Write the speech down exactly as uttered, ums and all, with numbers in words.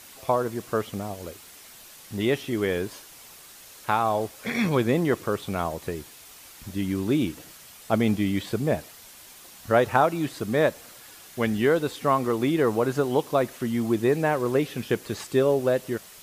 part of your personality. The issue is how within your personality do you lead? I mean, do you submit? Right? How do you submit when you're the stronger leader? What does it look like for you within that relationship to still let your